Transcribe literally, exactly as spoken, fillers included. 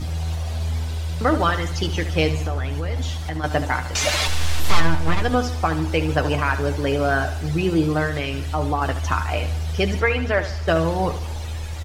Number one is teach your kids the language and let them practice it. Um, one of the most fun things that we had was Layla really learning a lot of Thai. Kids' brains are so